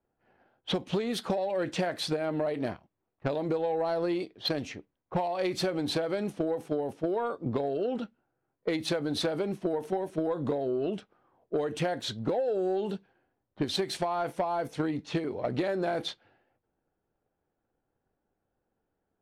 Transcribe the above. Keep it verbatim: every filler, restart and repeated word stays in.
So please call or text them right now. Tell them Bill O'Reilly sent you. Call eight seven seven, four four four, GOLD, eight seven seven, four four four, GOLD, or text GOLD to six five five three two. Again, that's